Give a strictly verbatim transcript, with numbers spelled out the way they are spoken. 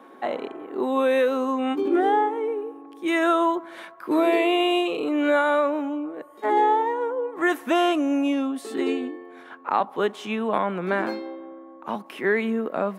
I will make you queen of everything you see. I'll put you on the map, I'll cure you of